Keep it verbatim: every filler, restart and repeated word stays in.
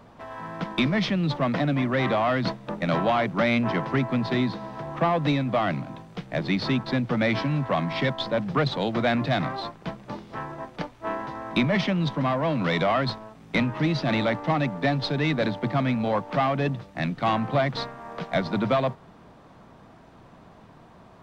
Emissions from enemy radars in a wide range of frequencies crowd the environment as he seeks information from ships that bristle with antennas. Emissions from our own radars increase an electronic density that is becoming more crowded and complex as the development